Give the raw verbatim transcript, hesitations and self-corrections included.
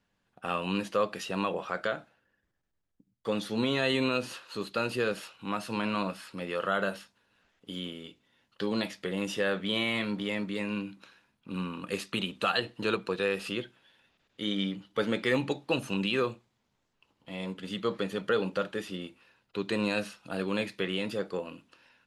a un estado que se llama Oaxaca. Consumí ahí unas sustancias más o menos medio raras y tuve una experiencia bien, bien, bien mm, espiritual, yo lo podría decir. Y pues me quedé un poco confundido. En principio pensé preguntarte si tú tenías alguna experiencia con